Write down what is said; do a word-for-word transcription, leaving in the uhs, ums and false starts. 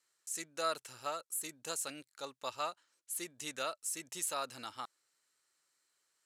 ಸಿದ್ಧಾರ್ಥಃ ಸಿದ್ಧಸಂಕಲ್ಪಃ ಸಿದ್ಧಿದ ಸಿದ್ಧಿಸಾಧನಃ.